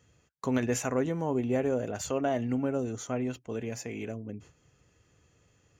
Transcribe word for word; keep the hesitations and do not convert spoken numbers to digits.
Con el desarrollo inmobiliario de la zona el número de usuarios podría seguir aumentando.